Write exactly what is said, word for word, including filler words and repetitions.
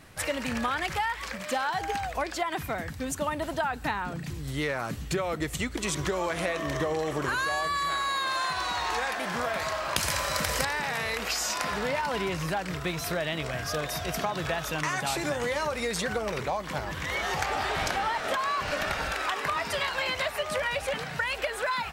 It's going to be Monica, Doug, or Jennifer. Who's going to the dog pound? Yeah, Doug, if you could just go ahead and go over to the dog pound. That'd be great. Thanks. The reality is, is I'm the biggest threat anyway, so it's, it's probably best that I'm in the dog pound. Actually, the reality is you're going to the dog pound.